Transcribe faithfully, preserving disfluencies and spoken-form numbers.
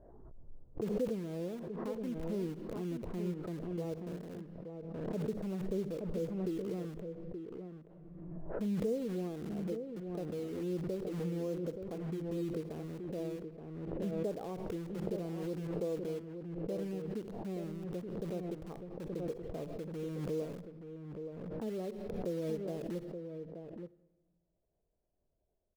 Yesterday, having taste on the tiny from Enlightenment had become a favorite place to eat lunch. From day one of its discovery, we had both ignored the plushie blue designer chairs, instead opting to sit on the wooden floorboard, letting our feet hang just above the tops of the bookshelves of the room below. I liked the way that looked